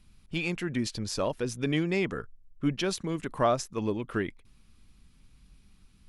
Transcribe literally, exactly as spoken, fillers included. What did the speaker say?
He introduced himself as the new neighbor who'd just moved across the little creek.